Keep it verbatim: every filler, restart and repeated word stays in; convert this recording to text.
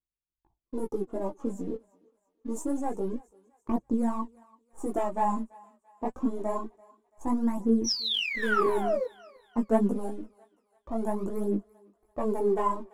मेथाइफोरा फुजियो। बिसोर जादों आटिया, सुदाबा, अखंडा, सानमाहि, लिंग्रें, आगानद्रें, थंगानद्रें, थंगानबा,